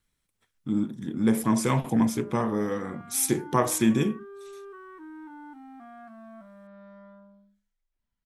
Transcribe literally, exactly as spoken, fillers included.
Les Français ont commencé par, euh, c- par céder.